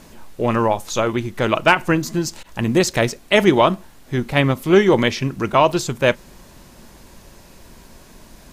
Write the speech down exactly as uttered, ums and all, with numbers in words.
on or off. So we could go like that, for instance, and in this case, everyone who came and flew your mission, regardless of their